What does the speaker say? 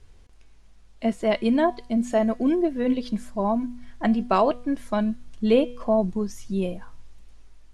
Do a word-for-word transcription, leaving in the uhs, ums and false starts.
Es erinnert in seiner ungewöhnlichen Form an die Bauten von Le Corbusier.